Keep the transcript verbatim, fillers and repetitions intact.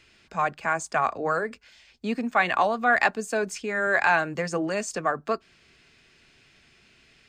podcast dot org. You can find all of our episodes here. Um, there's a list of our book